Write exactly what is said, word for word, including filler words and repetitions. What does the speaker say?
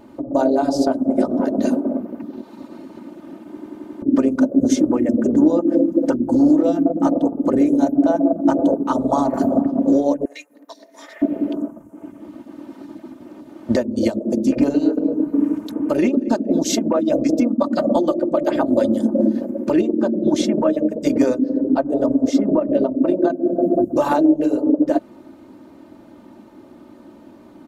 balasan yang ada. Peringkat musibah yang kedua, teguran atau peringatan atau amaran, warning Allah. Dan yang ketiga, peringkat musibah yang ditimpakan Allah kepada hambanya. Peringkat musibah yang ketiga adalah musibah dalam peringkat bala dan